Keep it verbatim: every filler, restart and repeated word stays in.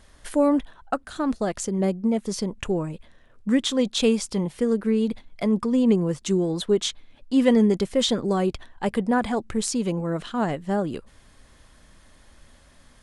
formed a complex and magnificent toy, richly chased and filigreed and gleaming with jewels which, even in the deficient light, I could not help perceiving were of high value.